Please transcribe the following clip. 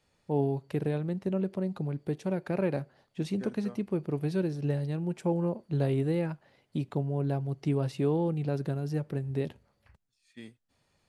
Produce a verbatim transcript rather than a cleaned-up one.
o que realmente no le ponen como el pecho a la carrera. Yo siento que ese ¿cierto? tipo de profesores le dañan mucho a uno la idea y como la motivación y las ganas de aprender. Sí.